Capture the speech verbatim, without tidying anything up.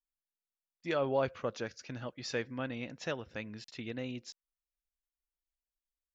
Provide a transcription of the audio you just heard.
D I Y projects can help you save money and tailor things to your needs.